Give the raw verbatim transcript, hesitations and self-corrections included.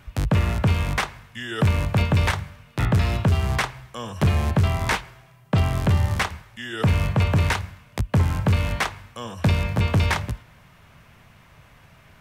Yeah. Uh. Yeah. Uh.